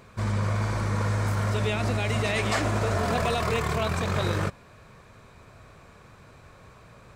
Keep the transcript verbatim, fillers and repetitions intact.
जब यहाँ से गाड़ी जाएगी तो उधर वाला ब्रेक थोड़ा चेक कर लेना।